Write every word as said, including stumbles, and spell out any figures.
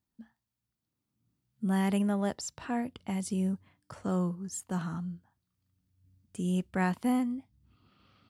letting the lips part as you close the hum. Deep breath in